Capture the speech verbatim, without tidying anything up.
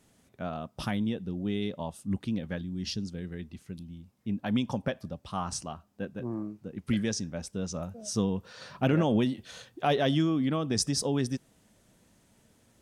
uh, pioneered the way of looking at valuations very, very differently. In I mean, compared to the past, lah, that, that mm. the previous investors. Uh. So I don't yeah. know. Are, are you, you know, there's this always this